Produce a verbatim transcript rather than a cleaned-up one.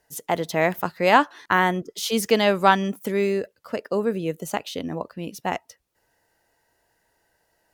editor, Fakria, and she's going to run through a quick overview of the section and what can we expect.